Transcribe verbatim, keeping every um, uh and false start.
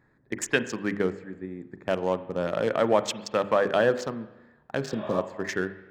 extensively go through the the catalog, but I I I watch some stuff. I I have some I have some thoughts for sure.